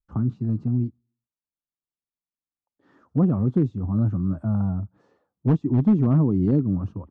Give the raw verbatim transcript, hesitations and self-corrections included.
传奇的经历。我小时候最喜欢的什么呢？呃，我喜我最喜欢是我爷爷跟我说，